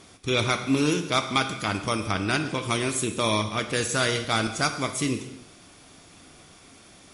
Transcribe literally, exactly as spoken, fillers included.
เพื่อรับมือกับมาตรการผ่อนผันนั้นพวกเขายังสืบต่อเอาใจใส่การซักวัคซีน